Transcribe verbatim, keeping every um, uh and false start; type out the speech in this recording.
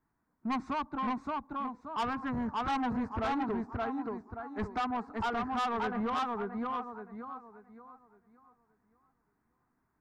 Nosotros, nosotros, a veces estamos distraídos, distraídos, distraídos, estamos alejados de Dios, de Dios, de Dios, de Dios.